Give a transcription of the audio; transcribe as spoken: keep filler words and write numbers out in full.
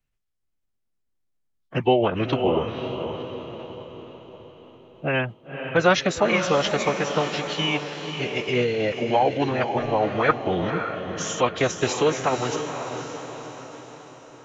É boa, é muito boa. É. Mas eu acho que é só isso, eu acho que é só questão de que é, é, o álbum não é ruim, o álbum é bom, só que as pessoas estavam